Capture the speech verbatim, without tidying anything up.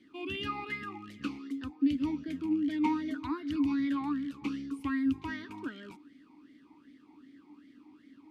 अपने घर को तुम बना लो और